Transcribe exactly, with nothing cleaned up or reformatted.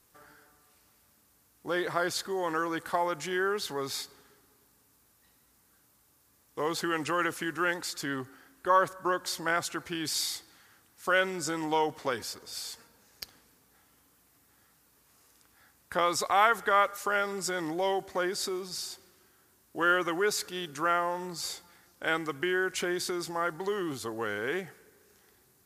late high school and early college years was those who enjoyed a few drinks to Garth Brooks' masterpiece, Friends in Low Places. 'Cause I've got friends in low places where the whiskey drowns and the beer chases my blues away.